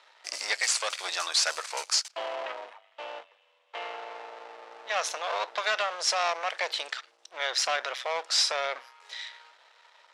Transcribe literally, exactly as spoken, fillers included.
Jaka jest twoja odpowiedzialność CyberFox? Jasne, no odpowiadam za marketing w CyberFox.